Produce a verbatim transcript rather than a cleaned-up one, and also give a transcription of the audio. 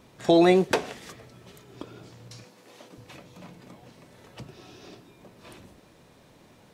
pulling.